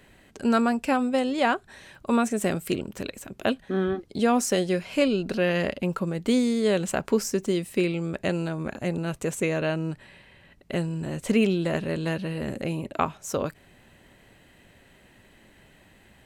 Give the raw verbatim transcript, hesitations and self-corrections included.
När man kan välja, om man ska se en film till exempel. Mm. Jag ser ju hellre en komedi eller så här positiv film än, än att jag ser en, en thriller eller en, ja, så.